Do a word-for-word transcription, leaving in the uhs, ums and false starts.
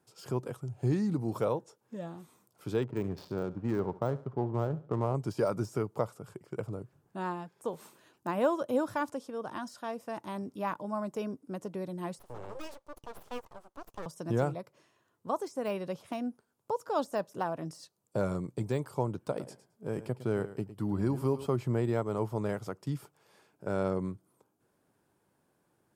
Dat scheelt echt een heleboel geld. Ja. Verzekering is uh, drie euro vijftig volgens mij per maand. Dus ja, het is toch prachtig. Ik vind het echt leuk. Ah, tof. Nou, heel, heel gaaf dat je wilde aanschuiven. En ja, om maar meteen met de deur in huis te vallen. Deze podcast gaat over podcasten natuurlijk. Ja. Wat is de reden dat je geen podcast hebt, Laurens? Um, ik denk gewoon de tijd. Uh, ik, heb er, ik doe heel veel op social media. Ben overal nergens actief. Um,